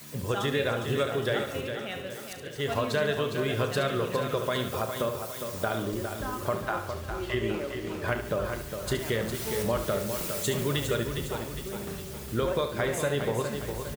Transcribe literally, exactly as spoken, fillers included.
भोजी रांधिबा को जाई हजार रु दुई हजार लोकंक पई भात डाली खट्टा खीरी घाट चिकेन मटन चिंगुड़ी करी लोक खाई सारी बहुत